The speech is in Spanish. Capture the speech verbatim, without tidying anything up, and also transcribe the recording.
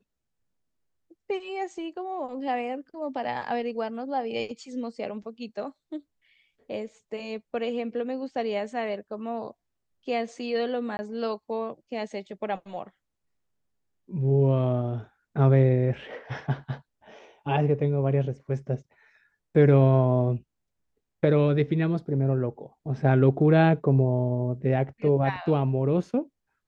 Sí, así como, a ver, como para averiguarnos la vida y chismosear un poquito. Este, por ejemplo, me gustaría saber cómo, qué ha sido lo más loco que has hecho por amor. Buah, a ver. Ah, es que tengo varias respuestas, pero, pero definamos primero loco. O sea, locura como de acto, acto Arriesgado. amoroso